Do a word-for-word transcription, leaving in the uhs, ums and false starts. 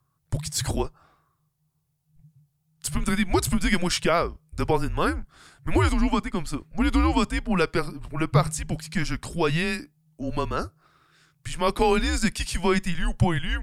pour qui tu crois. Tu peux me traiter... Moi, tu peux me dire que moi, je suis cave de penser de même, mais moi, j'ai toujours voté comme ça. Moi, j'ai toujours voté pour, la per... pour le parti pour qui que je croyais au moment, puis je m'en calisse de qui qui va être élu ou pas élu.